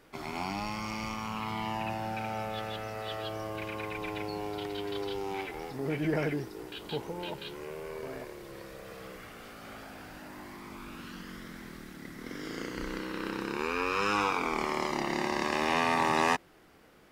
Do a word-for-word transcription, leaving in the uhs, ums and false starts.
Mulia ni. Oh.